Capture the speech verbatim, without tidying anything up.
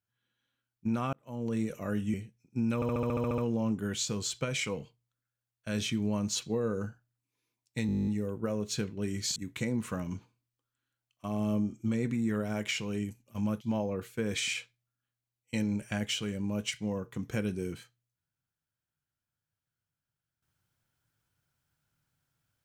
not only are you no longer so special as you once were in your relatively you came from, um, maybe you're actually a much smaller fish in actually a much more competitive